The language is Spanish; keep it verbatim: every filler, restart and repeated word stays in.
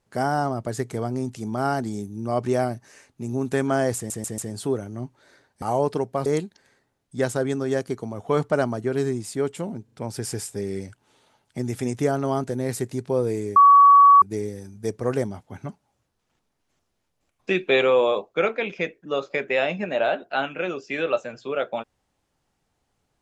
acá, me parece que van a intimar y no habría ningún tema de cen- cen- censura, ¿no? A otro paso él, ya sabiendo ya que como el juego es para mayores de dieciocho, entonces este, en definitiva no van a tener ese tipo de, de, de problemas, pues, ¿no? Sí, pero creo que el G- los G T A en general han reducido la censura con